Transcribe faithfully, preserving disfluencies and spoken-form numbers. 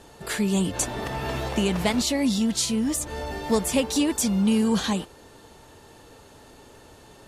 Create. The adventure you choose will take you to new heights.